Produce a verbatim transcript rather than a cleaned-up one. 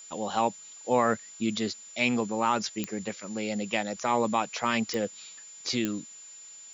that will help, or you just angle the loudspeaker differently. And again, it's all about trying to to